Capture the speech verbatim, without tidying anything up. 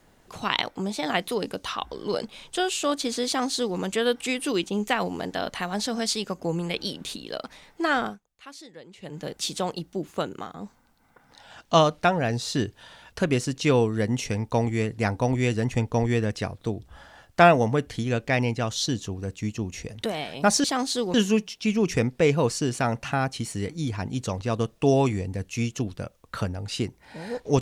块，我们先来做一个讨论，就是说其实像是我们觉得居住已经在我们的台湾社会是一个国民的议题了，那它是人权的其中一部分吗？呃，当然是，特别是就人权公约两公约人权公约的角度，当然我们会提一个概念叫氏族的居住权。对，那是像是我氏族居住权背后，事实上它其实也意含一种叫做多元的居住的可能性。哦、我